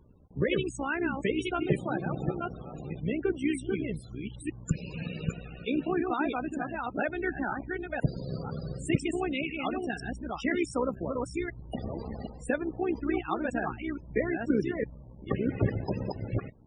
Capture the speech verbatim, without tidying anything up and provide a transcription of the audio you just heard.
Ratings fine out. Based on this fine out, mango juice cream sweet. eight point five out of ten. Lavender concrete Nevada. six point eight out of ten. Cherry soda flow. seven point three out of ten. Berry smoothie.